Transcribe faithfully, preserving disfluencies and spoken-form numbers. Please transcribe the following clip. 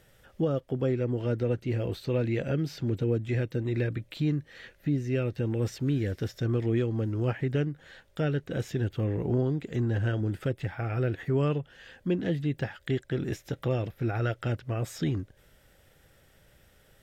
وقبيل مغادرتها أستراليا أمس متوجهة إلى بكين في زيارة رسمية تستمر يوما واحدا، قالت السيناتور وونغ إنها منفتحة على الحوار من أجل تحقيق الاستقرار في العلاقات مع الصين.